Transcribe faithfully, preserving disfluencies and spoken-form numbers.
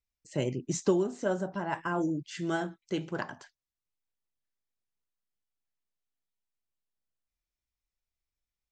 série. Estou ansiosa para a última temporada.